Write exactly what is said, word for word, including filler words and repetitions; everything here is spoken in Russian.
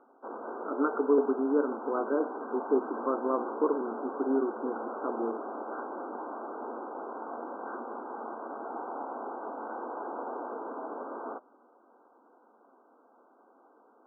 Однако было бы неверно полагать, что эти два главных органа конкурируют между собой.